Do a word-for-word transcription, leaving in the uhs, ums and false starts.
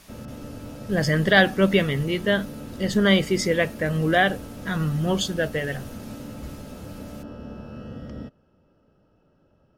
La central pròpiament dita és un edifici rectangular amb murs de pedra.